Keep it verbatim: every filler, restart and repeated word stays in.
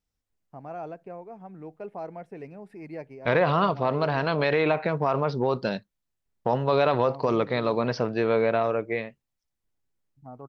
हमारा अलग क्या होगा, हम लोकल फार्मर से लेंगे उस एरिया की, अरे अगर जैसे हाँ, हमारे फार्मर है ना, मेरे इलाके में फार्मर्स बहुत हैं। फॉर्म वगैरह बहुत हाँ खोल वही रखे हैं वही लोगों ने, सब्जी वगैरह और रखे हैं। हाँ तो